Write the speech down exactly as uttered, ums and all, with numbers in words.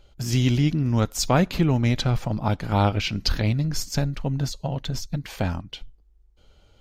Sie liegen nur zwei Kilometer vom agrarischen Trainingszentrum des Ortes entfernt.